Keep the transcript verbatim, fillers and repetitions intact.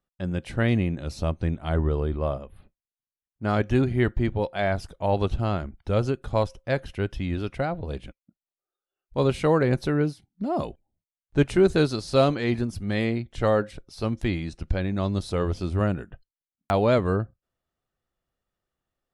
and the training is something I really love. Now, I do hear people ask all the time, does it cost extra to use a travel agent? Well, the short answer is no. The truth is that some agents may charge some fees depending on the services rendered. However,